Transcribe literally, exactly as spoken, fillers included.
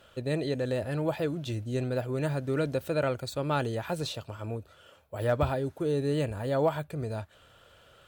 eedeyn iyo dhaleecin waxay u jeediyeen madaxweynaha dowladda federaalka Soomaaliya Xasan Sheekh Maxamuud. waxyaabaha ay ku eedeeyeen ayaa waxa kamid ah